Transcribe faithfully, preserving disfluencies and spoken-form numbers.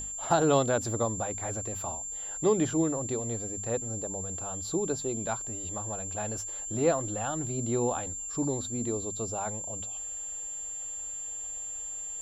Hallo und herzlich willkommen bei Kaiser T V. Nun, die Schulen und die Universitäten sind ja momentan zu, deswegen dachte ich, ich mache mal ein kleines Lehr- und Lernvideo, ein Schulungsvideo sozusagen, und